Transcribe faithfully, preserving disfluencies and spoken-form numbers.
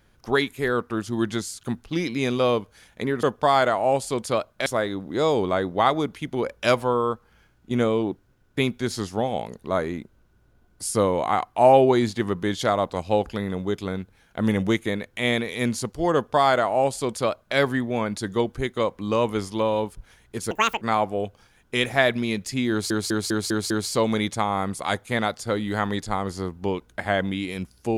great characters who were just completely in love. And you're so proud to also tell, it's like, yo, like, why would people ever, you know, think this is wrong? Like, so I always give a big shout out to Hulkling and Wiccan. I mean, and Wiccan. And in support of Pride, I also tell everyone to go pick up Love is Love. It's a graphic novel. It had me in tears, tears, tears, tears, tears so many times. I cannot tell you how many times this book had me in full